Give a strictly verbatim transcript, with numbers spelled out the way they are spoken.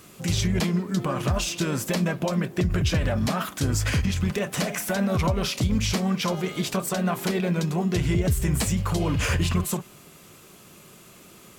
Die Jury nur überrascht ist, denn der Boy mit dem Budget, der macht es. Hier spielt der Text eine Rolle, stimmt schon. Schau, wie ich trotz seiner fehlenden Runde hier jetzt den Sieg hol. Ich nutze